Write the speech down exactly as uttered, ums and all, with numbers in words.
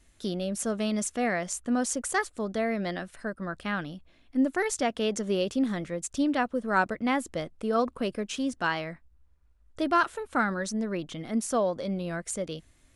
He named Sylvanus Ferris the most successful dairyman of Herkimer County. In the first decades of the eighteen hundreds, teamed up with Robert Nesbitt, the old Quaker cheese buyer. They bought from farmers in the region and sold in New York City.